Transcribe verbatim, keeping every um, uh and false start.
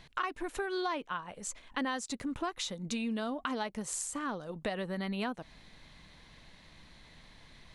I prefer light eyes, and as to complexion, do you know, I like a sallow better than any other.